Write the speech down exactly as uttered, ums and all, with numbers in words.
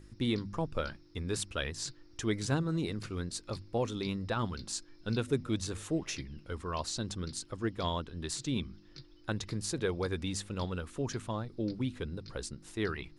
be improper, in this place, to examine the influence of bodily endowments and of the goods of fortune over our sentiments of regard and esteem, and to consider whether these phenomena fortify or weaken the present theory.